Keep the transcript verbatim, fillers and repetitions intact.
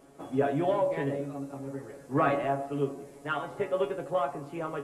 Yeah, you all can. On, on every race. Right, absolutely. Now let's take a look at the clock and see how much